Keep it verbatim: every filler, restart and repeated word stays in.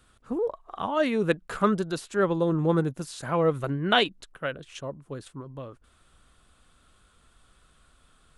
"Who are you that come to disturb a lone woman at this hour of the night?" cried a sharp voice from above.